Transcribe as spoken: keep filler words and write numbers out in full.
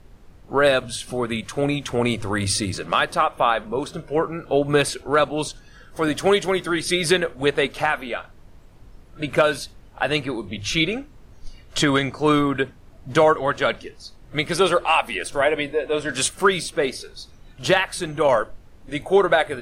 Rebs for the twenty twenty-three season. My top five most important Ole Miss Rebels for the twenty twenty-three season, with a caveat, because I think it would be cheating to include Dart or Judkins. I mean, because those are obvious, right? I mean, th- those are just free spaces. Jackson Dart, the quarterback of the